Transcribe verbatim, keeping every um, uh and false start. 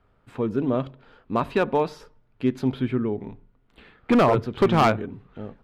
voll Sinn macht. Mafia-Boss geht zum Psychologen. Genau, total. Ja.